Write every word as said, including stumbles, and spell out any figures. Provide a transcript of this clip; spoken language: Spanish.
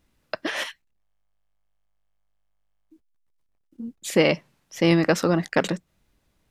Sí, sí, me caso con Scarlett.